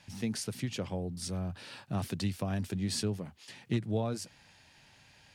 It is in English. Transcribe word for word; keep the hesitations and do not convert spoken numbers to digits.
thinks the future holds uh, uh, for DeFi and for New Silver. It was